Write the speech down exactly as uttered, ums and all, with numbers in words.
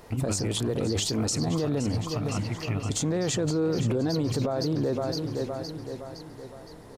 felsefecileri eleştirmesini engellemiyor. İçinde yaşadığı dönem itibariyle